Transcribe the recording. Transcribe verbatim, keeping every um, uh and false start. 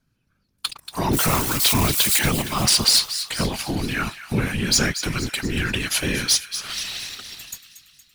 Ronfra resides in Calabasas, California, where he is active in community affairs.